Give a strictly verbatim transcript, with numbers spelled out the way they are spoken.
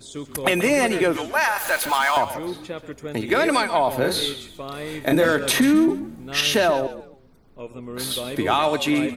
And then you go to the left, that's my office. And you go into my office, and there are two shelves, biology,